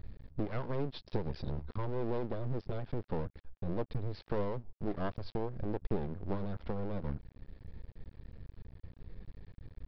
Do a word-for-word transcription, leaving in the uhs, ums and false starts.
The outraged citizen calmly laid down his knife and fork, and looked at his foe, the officer, and the pig, one after another.